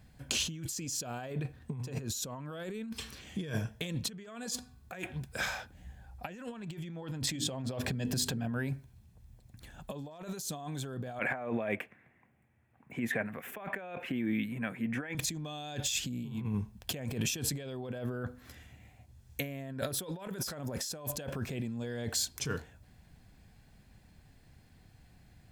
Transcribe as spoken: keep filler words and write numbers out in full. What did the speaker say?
cutesy side mm-hmm. to his songwriting. Yeah. And to be honest, I I didn't want to give you more than two songs off Commit This to Memory. A lot of the songs are about how, like, he's kind of a fuck up. He, you know, he drank too much. He mm-hmm. can't get his shit together, whatever. And uh, so a lot of it's kind of like self-deprecating lyrics. Sure.